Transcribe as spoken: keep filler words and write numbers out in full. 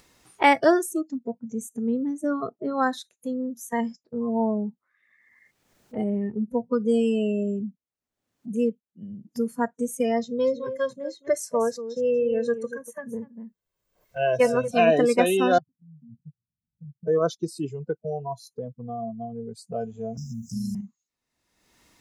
É, eu sinto um pouco disso também, mas eu, eu acho que tem um certo. É, um pouco de, de. do fato de ser as mesmas, aquelas mesmas pessoas que eu já tô cansada, né? É, que eu não tenho muita ligação. Aí, eu acho que se junta com o nosso tempo na, na universidade já. Uhum.